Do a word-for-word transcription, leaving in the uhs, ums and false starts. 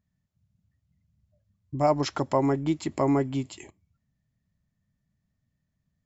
бабушка помогите помогите